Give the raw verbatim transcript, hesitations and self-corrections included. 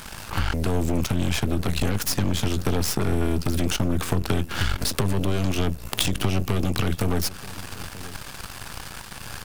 do włączenia się do takiej akcji. Myślę, że teraz te zwiększone kwoty spowodują, że ci, którzy będą projektować